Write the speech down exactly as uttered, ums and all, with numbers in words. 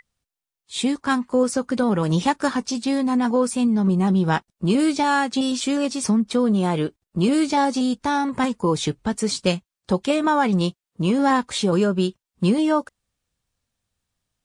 州間高速道路にひゃくはちじゅうななごうせんの南はニュージャージー州エジソン町にあるニュージャージーターンパイクを出発して時計回りにニューアーク市及びニューヨーク